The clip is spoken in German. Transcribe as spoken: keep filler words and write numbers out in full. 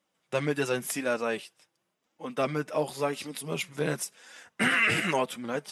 damit er sein Ziel erreicht. Und damit auch, sage ich mir zum Beispiel, wenn jetzt, oh, tut mir leid,